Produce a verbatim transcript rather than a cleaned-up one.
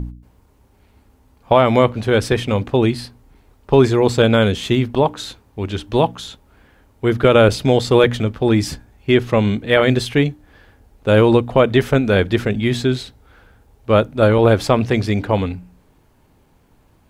Hi and welcome to our session on pulleys. Pulleys are also known as sheave blocks or just blocks. We've got a small selection of pulleys here from our industry. They all look quite different, they have different uses, but they all have some things in common.